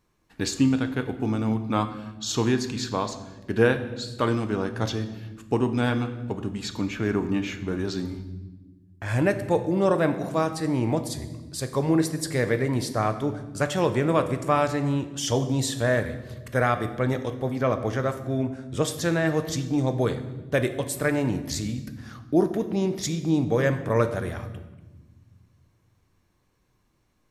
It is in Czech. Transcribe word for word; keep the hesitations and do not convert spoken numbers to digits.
Nesmíme také opomenout na Sovětský svaz, kde Stalinovi lékaři v podobném období skončili rovněž ve vězení. Hned po únorovém uchvácení moci se komunistické vedení státu začalo věnovat vytváření soudní sféry, která by plně odpovídala požadavkům zostřeného třídního boje, tedy odstranění tříd, urputným třídním bojem proletariátu.